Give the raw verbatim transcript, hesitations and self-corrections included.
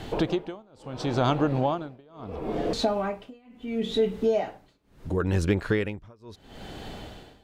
To keep doing this when she's one hundred and one and beyond. So I can't use it yet. Gordon has been creating puzzles